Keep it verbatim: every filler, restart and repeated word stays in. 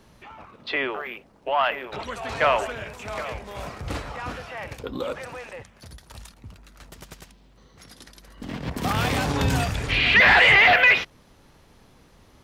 two, one, go. Good luck. Shit, it hit me!